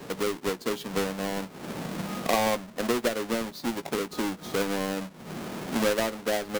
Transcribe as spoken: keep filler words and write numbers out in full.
a great rotation going on. Um, and they got a young receiver core too. So, um, you know, a lot of them guys may